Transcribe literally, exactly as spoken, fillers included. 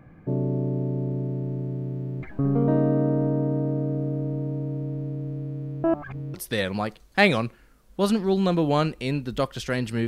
It's there. I'm like, hang on, wasn't rule number one in the Doctor Strange movie